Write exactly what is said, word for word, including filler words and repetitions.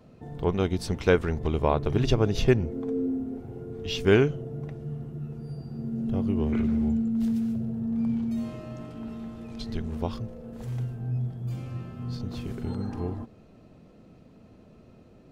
Drunter geht's zum Clavering Boulevard. Da will ich aber nicht hin. Ich will darüber irgendwo. Sind hier irgendwo Wachen? Sind hier irgendwo...